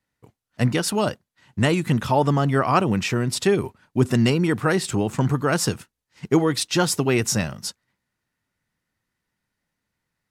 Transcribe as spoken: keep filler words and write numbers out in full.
And guess what? Now you can call them on your auto insurance too with the Name Your Price tool from Progressive. It works just the way it sounds.